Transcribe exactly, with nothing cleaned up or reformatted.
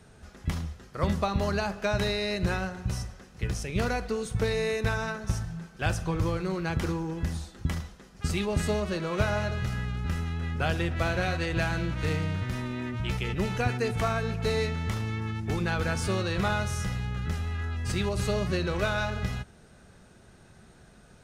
Rompamos las cadenas, que el Señor a tus penas las colgó en una cruz. Si vos sos del hogar, dale para adelante y que nunca te falte un abrazo de más. Si vos sos del hogar,